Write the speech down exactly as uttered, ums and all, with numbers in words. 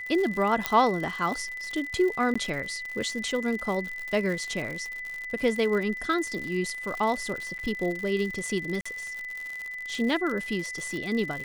In the broad hall of the house stood two armchairs, which the children called beggars' chairs, because they were in constant use for all sorts of people waiting to see the missus. She never refused to see anybody.